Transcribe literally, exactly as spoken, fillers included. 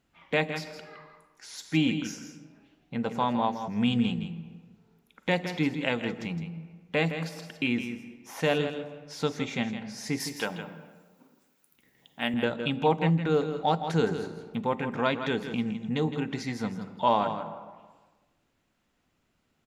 Text speaks in the form of meaning. Text is everything. Text is self-sufficient system. And uh, important uh, authors, important writers in Neo-Criticism are